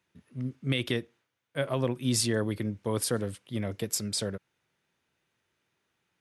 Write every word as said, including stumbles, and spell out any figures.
make it a little easier, we can both sort of, you know, get some sort of